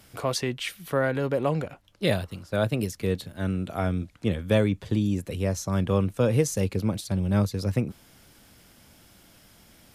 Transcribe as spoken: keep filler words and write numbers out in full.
Cottage for a little bit longer. Yeah, I think so. I think it's good, and I'm, you know, very pleased that he has signed on for his sake as much as anyone else's. I think